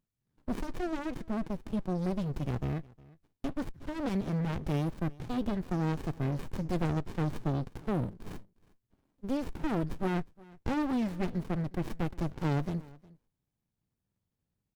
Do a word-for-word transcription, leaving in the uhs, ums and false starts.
For such a large group of people living together, it was common in that day for pagan philosophers to develop household codes. These codes were always written from the perspective of and